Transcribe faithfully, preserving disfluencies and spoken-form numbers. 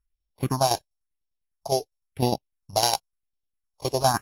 言葉、ことば、言葉。